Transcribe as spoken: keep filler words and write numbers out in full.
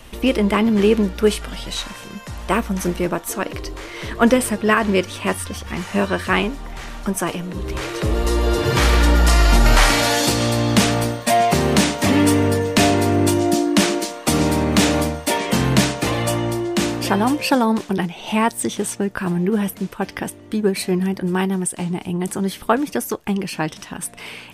wird in deinem Leben Durchbrüche schaffen. Davon sind wir überzeugt. Und deshalb laden wir dich herzlich ein. Höre rein und sei ermutigt. Shalom, Shalom und ein herzliches Willkommen. Du hast den Podcast Bibelschönheit und mein Name ist Elna Engels und ich freue mich, dass du eingeschaltet hast.